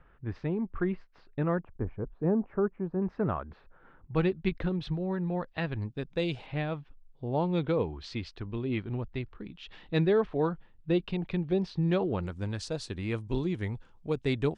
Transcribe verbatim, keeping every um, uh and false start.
the same priests and archbishops and churches and synods, but it becomes more and more evident that they have long ago ceased to believe in what they preach, and therefore they can convince no one of the necessity of believing what they don't